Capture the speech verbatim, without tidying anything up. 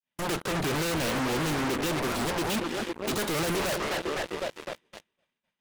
không được công tiến lên này, muốn mình được lên một vị trí nhất định ý. Thì chắc chắn là như vậy.